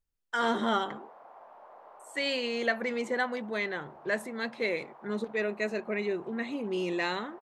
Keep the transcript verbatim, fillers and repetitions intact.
Ajá. Sí, la primicia era muy buena. Lástima que no supieron qué hacer con ellos. Una gemela.